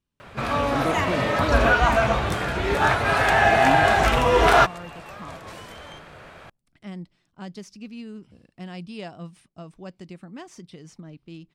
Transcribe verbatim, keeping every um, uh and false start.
And uh, just to give you an idea of, of what the different messages might be,